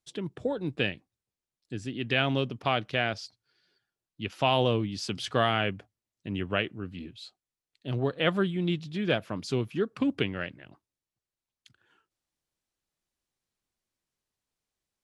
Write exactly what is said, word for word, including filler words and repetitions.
most important thing is that you download the podcast, you follow, you subscribe, and you write reviews. And wherever you need to do that from. So if you're pooping right now,